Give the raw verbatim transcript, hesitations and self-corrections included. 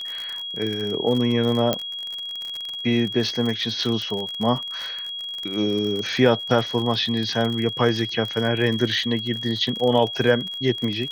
Ee, onun yanına bir beslemek için sıvı soğutma, e, fiyat performans, şimdi sen yapay zeka falan render işine girdiğin için on altı RAM yetmeyecek.